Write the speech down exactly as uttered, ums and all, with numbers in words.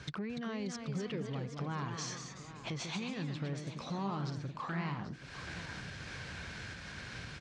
Green eyes glittered like glass. His hands were as the claws of a crab.